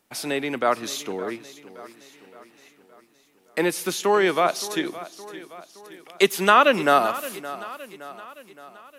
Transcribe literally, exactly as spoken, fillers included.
fascinating about his story? And it's the story of us, too. It's not enough